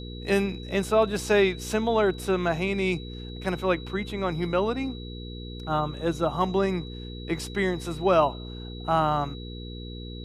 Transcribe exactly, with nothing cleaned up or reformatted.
And, and so I'll just say, similar to Mahaney, I kind of feel like preaching on humility um, is a humbling experience as well. Um,